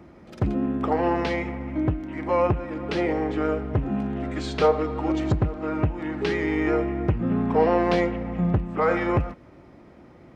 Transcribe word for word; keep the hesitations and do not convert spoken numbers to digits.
Come on me, leave all of your things, yeah. We can stop at Gucci, stop at Louis V, yeah. Come on me, fly you up.